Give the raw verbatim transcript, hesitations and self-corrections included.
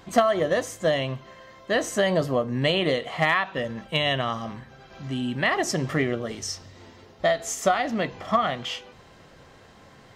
I tell you, this thing, this thing is what made it happen in um, the Madison pre-release. That Seismic Punch